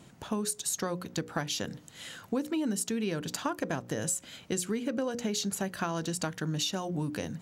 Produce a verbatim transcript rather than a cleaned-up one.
post-stroke depression. With me in the studio to talk about this is rehabilitation psychologist Doctor Michelle Woogan.